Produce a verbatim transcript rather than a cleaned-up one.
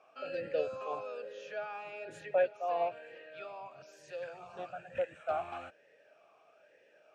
Window ko. It's part of problema ng bansa.